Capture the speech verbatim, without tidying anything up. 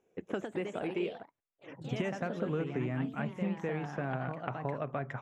it's, it's this idea. Yes, yes, absolutely. And I think there is a, a whole, like a